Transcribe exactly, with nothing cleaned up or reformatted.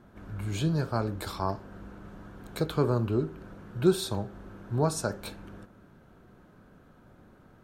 du Général Gras, quatre-vingt-deux, deux cents Moissac